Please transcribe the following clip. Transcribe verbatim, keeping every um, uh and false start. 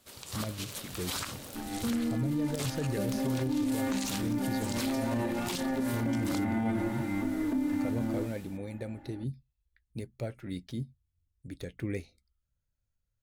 Magic Grace. Amannya ga musajja basinga okuba n'enkizo Kabaka Ronald Muwenda Mutebi ne Patrick Bitatule.